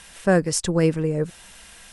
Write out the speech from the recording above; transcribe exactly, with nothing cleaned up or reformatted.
Fergus to Waverley over